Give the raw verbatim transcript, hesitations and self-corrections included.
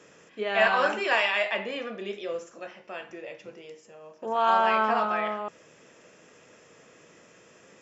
and honestly like I I didn't even believe it was gonna happen until the actual day itself cause I was like kind of like